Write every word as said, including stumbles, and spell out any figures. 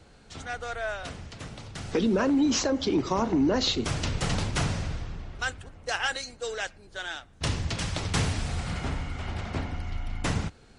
نداره. ولی من نیستم که این کار نشه. من تو دهن این دولت میزنم.